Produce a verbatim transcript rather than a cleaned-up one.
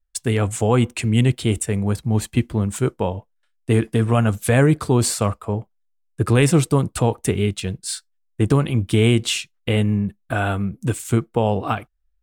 They avoid communicating with most people in football. They they run a very closed circle. The Glazers don't talk to agents. They don't engage in um, the football act.